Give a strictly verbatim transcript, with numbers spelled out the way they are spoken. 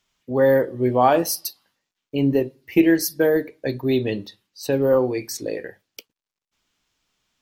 were revised in the Petersberg Agreement several weeks later.